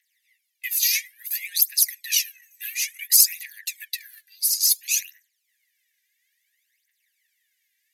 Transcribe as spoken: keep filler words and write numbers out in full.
If she refused this condition, now she would excite her to a terrible suspicion.